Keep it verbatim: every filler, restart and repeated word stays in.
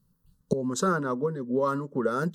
Omusaana nagwo ne gwanukula nti